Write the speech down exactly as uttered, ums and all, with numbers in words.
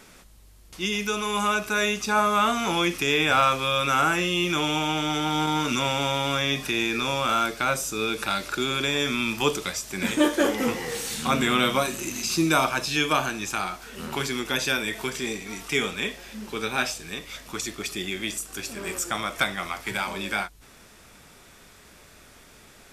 井戸の旗い茶碗置いて危ないののえての明かすかくれんぼとか知ってねあんで俺は死んだはちじゅうばはんにさ、こうして昔はねこうして手をねこう出してねこうしてこうして指としてね捕まったんが負けだ鬼だ。